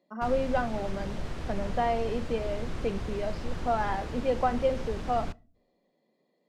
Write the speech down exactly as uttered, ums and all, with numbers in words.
它会让我们可能在一些紧急的时刻啊，一些关键时刻